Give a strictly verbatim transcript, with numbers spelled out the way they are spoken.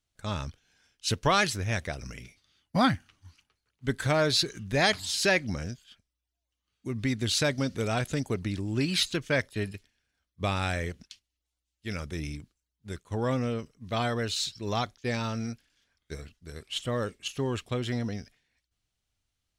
com surprised the heck out of me. Why? Because that segment would be the segment that I think would be least affected by, you know, the the coronavirus lockdown, the the star, stores closing. I mean,